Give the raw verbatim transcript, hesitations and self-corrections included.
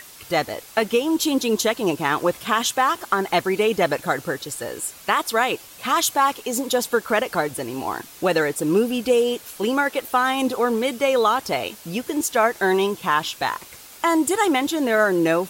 Debit, a game-changing checking account with cash back on everyday debit card purchases. That's right, cash back isn't just for credit cards anymore. Whether it's a movie date, flea market find, or midday latte, you can start earning cash back. And did I mention there are no